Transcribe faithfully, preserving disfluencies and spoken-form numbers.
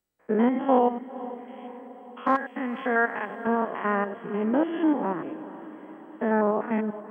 mental, heart center, as well as the emotional body. So I'm